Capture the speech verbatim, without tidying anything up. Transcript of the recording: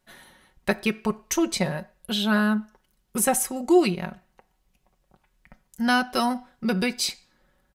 takie poczucie, że zasługuje na to, by być